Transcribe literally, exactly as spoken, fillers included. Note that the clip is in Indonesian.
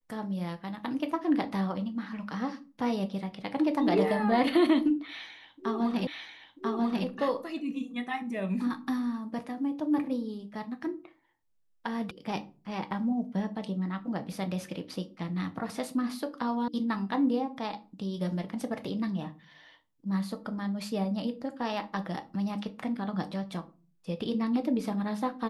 Makam ya, karena kan kita kan nggak tahu ini makhluk apa ya kira-kira, kan kita nggak ada Iya, gambaran. iya Awalnya makhluk, iya awalnya makhluk itu apa itu giginya tajam? ah, ah, pertama itu ngeri karena kan ah, di- kayak kayak amoeba apa gimana aku nggak bisa deskripsikan. Nah, proses masuk awal inang kan dia kayak digambarkan seperti inang ya. Masuk ke manusianya itu kayak agak menyakitkan kalau nggak cocok. Jadi inangnya tuh bisa ngerasakan